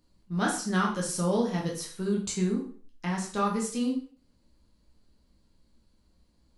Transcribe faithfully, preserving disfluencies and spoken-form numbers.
Must not the soul have its food too? Asked Augustine.